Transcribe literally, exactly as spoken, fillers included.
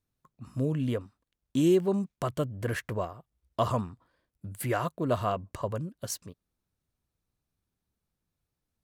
मूल्यम् एवं पतत् दृष्ट्वा अहं व्याकुलः भवन् अस्मि।